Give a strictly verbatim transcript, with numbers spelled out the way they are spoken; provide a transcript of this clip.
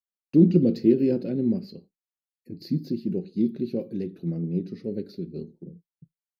Dunkle Materie hat eine Masse, entzieht sich jedoch jeglicher elektromagnetischer Wechselwirkung.